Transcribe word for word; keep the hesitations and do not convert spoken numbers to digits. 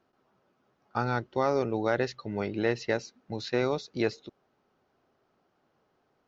Han actuado en lugares como iglesias, museos y estudios.